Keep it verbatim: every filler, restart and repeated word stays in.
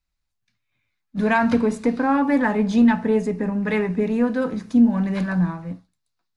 Durante queste prove la regina prese per un breve periodo il timone della nave.